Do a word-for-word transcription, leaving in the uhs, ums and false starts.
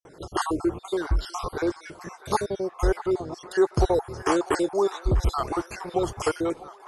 Every time, every beautiful, every week, what you must pay